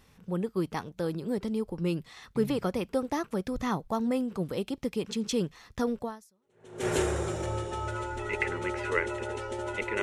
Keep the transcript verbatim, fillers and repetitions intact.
muốn được gửi tặng tới những người thân yêu của mình. Quý vị có thể tương tác với Thu Thảo, Quang Minh cùng với ekip thực hiện chương trình thông qua số